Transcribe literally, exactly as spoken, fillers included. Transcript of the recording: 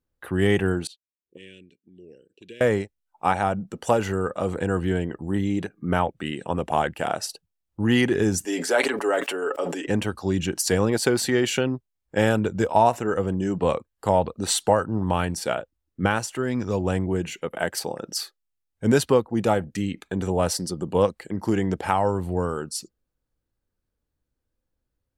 creators, and more. Today, I had the pleasure of interviewing Reed Maltby on the podcast. Reed is the executive director of the Intercollegiate Sailing Association and the author of a new book called The Spartan Mindset: Mastering the Language of Excellence. In this book, we dive deep into the lessons of the book, including the power of words,